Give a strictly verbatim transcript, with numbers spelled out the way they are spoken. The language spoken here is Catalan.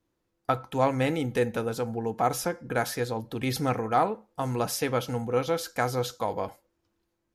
Actualment intenta desenvolupar-se gràcies al turisme rural amb les seves nombroses cases cova.